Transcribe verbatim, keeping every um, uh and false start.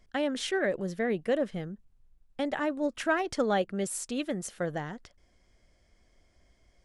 I am sure it was very good of him, and I will try to like Miss Stevens for that.